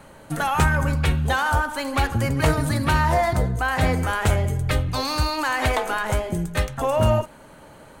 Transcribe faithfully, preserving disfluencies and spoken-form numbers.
Floor with nothing but the blues in my head, my head, my head, mm, my head, my head. Oh.